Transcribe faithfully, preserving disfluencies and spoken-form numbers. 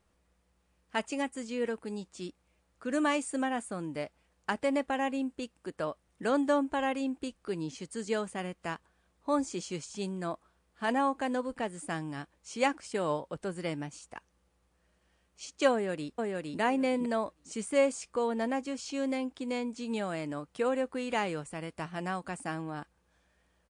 はちがつじゅうろくにち、車椅子マラソンでアテネパラリンピックとロンドンパラリンピックに出場された本市出身の花岡信和さんが市役所を訪れました。市長より来年の市政施行ななじゅっしゅうねん記念事業への協力依頼をされた花岡さんは、